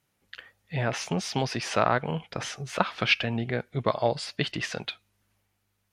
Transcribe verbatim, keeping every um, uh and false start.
Erstens muss ich sagen, dass Sachverständige überaus wichtig sind.